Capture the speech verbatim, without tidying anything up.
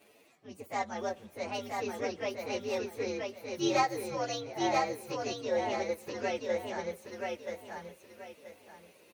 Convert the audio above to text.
We just had my welcome to Hamish. It's really great to be able to do that this morning. Do that this morning. You're here with us for the very first time.